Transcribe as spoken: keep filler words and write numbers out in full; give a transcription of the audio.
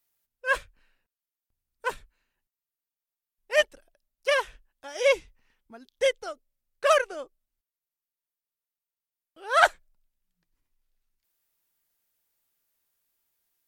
¡Entra! ¡Ya! ¡Ahí! ¡Maldito gordo! ¡Ah!